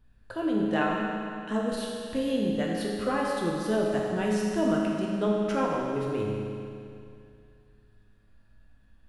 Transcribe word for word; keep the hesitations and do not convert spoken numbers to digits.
Coming down, I was pained and surprised to observe that my stomach did not travel with me.